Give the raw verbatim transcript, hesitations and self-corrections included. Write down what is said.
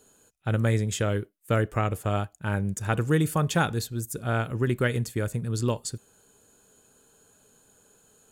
An amazing show. Very proud of her and had a really fun chat. This was uh, a really great interview. I think there was lots of